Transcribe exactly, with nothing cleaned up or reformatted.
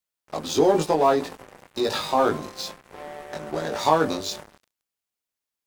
absorbs the light, it hardens. And when it hardens,